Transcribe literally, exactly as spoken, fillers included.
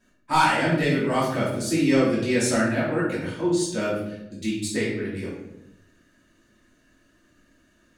Hi, I'm David Rothkopf, the C E O of the D S R Network and host of the Deep State Radio.